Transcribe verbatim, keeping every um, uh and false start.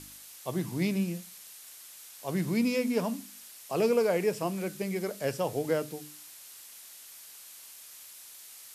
अभी हुई नहीं है। अभी हुई नहीं है कि हम अलग अलग आइडिया सामने रखते हैं कि अगर ऐसा हो गया तो